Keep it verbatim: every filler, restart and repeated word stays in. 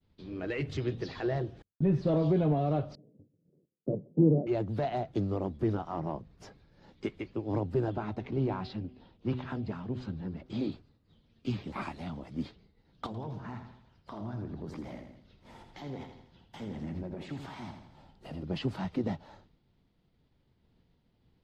ما لقيتش بنت الحلال؟ لسه ربنا ما ارادش. طب ايه رايك بقى ان ربنا اراد وربنا بعتك ليا عشان ليك عندي عروسه، انما ايه ايه الحلاوه دي؟ قوامها قوام الغزلان. انا انا لما بشوفها لما بشوفها كده